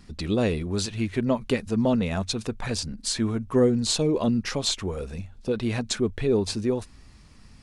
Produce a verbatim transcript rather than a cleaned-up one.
The delay was that he could not get the money out of the peasants who had grown so untrustworthy that he had to appeal to the authorities.